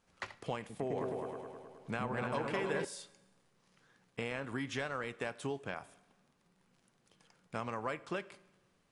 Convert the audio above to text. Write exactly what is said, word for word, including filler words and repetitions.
Point four. Now we're going to OK this and regenerate that toolpath. Now I'm going to right click